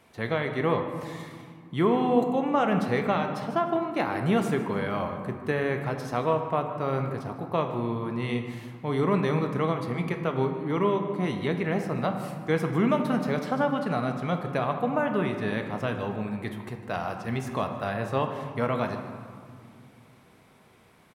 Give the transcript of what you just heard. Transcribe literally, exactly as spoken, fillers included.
제가 알기로 요 꽃말은 제가 찾아본 게 아니었을 거예요. 그때 같이 작업했던 그 작곡가분이 어, 요런 내용도 들어가면 재밌겠다 뭐 요렇게 이야기를 했었나? 그래서 물망초는 제가 찾아보진 않았지만 그때 아 꽃말도 이제 가사에 넣어보는 게 좋겠다 재밌을 것 같다 해서 여러 가지